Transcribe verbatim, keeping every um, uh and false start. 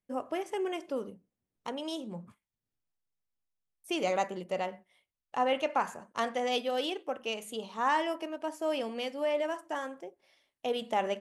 Dijo, voy a hacerme un estudio, a mí mismo. Sí, de a gratis, literal. A ver qué pasa. Antes de yo ir, porque si es algo que me pasó y aún me duele bastante, evitar de